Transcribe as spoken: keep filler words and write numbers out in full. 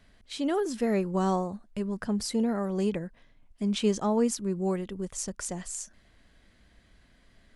She knows very well it will come sooner or later, and she is always rewarded with success.